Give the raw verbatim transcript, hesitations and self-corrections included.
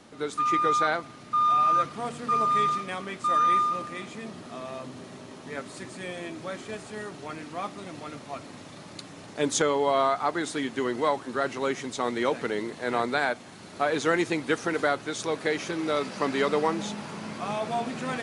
Does the Chicos have? Uh, the Cross River location now makes our eighth location. Um, we have six in Westchester, one in Rockland, and one in Putnam. And so, uh, obviously, you're doing well. Congratulations on the opening. And on that, uh, is there anything different about this location uh, from the other ones? Uh, well, we try to